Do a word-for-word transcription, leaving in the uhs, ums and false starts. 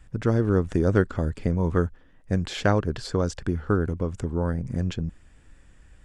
The driver of the other car came over and shouted so as to be heard above the roaring engine.